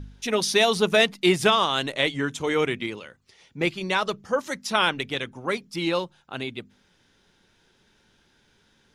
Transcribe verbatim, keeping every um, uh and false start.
National sales event is on at your Toyota dealer, making now the perfect time to get a great deal on a